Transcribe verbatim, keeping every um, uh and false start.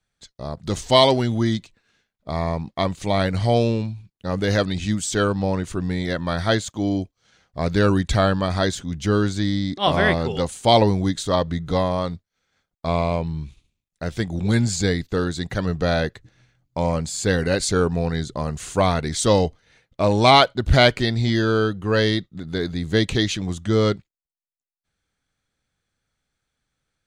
Uh, the following week, um, I'm flying home. Uh, they're having a huge ceremony for me at my high school. Uh, they're retiring my high school jersey oh, very uh, cool. the following week, so I'll be gone. Um, I think Wednesday, Thursday, coming back on Saturday. That ceremony is on Friday. So a lot to pack in here. Great. The, the vacation was good.